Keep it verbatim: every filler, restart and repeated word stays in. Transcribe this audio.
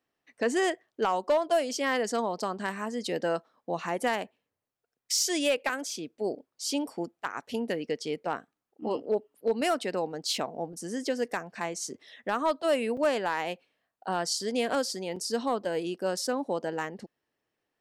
可是老公对于现在的生活状态，他是觉得我还在事业刚起步辛苦打拼的一个阶段，我我我没有觉得我们穷，我们只是就是刚开始。然后对于未来呃十年二十年之后的一个生活的蓝图，